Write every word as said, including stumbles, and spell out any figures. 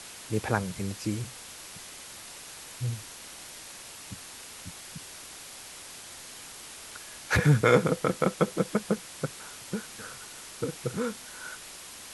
มีพลัง energy อืม